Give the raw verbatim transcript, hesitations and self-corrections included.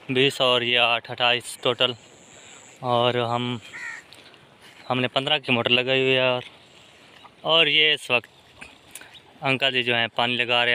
बीस और ये आठ अट्ठाईस टोटल। और हम हमने पंद्रह की मोटर लगाई हुई है। और और ये इस वक्त अंकल जी जो हैं पानी लगा रहे हैं।